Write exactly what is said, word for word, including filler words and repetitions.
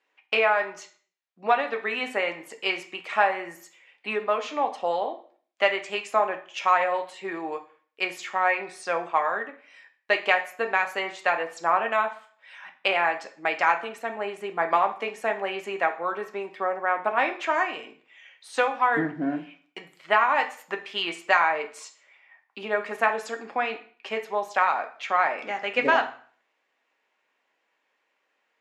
And one of the reasons is because the emotional toll that it takes on a child who is trying so hard, but gets the message that it's not enough, and my dad thinks I'm lazy, my mom thinks I'm lazy, that word is being thrown around, but I'm trying so hard. Mm-hmm. That's the piece that, you know, because at a certain point, kids will stop trying. Yeah, they give yeah. up.